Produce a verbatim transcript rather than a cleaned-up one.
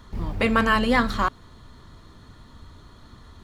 เป็นมานานหรือยังคะ